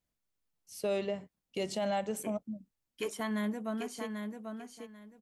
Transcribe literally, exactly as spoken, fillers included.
Söyle. Geçenlerde sana Geçenlerde bana şey